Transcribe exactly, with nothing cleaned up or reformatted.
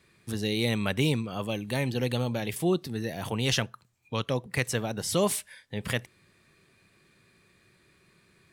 וזה יהיה מדהים, אבל גם אם זה לא ייגמר באליפות, ואנחנו נהיה שם באותו קצב עד הסוף, זה מבחינת